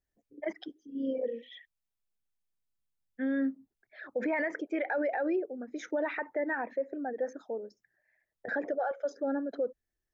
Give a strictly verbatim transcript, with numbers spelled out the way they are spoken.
ناس كتير. امم وفيها ناس كتير قوي قوي، ومفيش ولا حد انا عارفاه في المدرسة خالص. دخلت بقى الفصل وانا متوترة.